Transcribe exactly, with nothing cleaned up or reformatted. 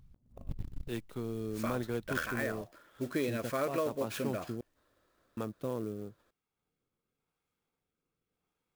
et que Fout, malgré tout geil. Hoe kun je nou fout lopen op zo'n dag? En même temps, le